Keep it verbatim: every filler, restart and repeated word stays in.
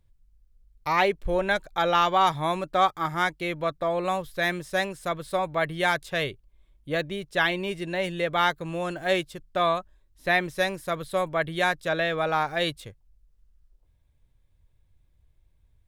आइफोनक अलावा हम तऽ अहाँके बतओलहुँ सैमसंग सबसँ बढ़िआँ छै, यदि चाइनीज नहि लेबाक मोन अछि तऽ सैमसंग सबसँ बढ़िआँ चलयवला अछि।